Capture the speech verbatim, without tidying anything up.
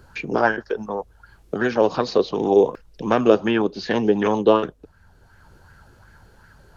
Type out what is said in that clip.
مش عارف انه رجعوا خصصوا مبلغ مية وتسعين مليون دولار